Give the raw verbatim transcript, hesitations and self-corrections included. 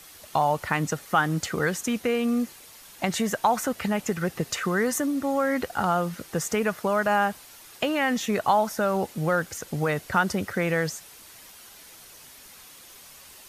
all kinds of fun touristy things. And she's also connected with the tourism board of the state of Florida. And she also works with content creators.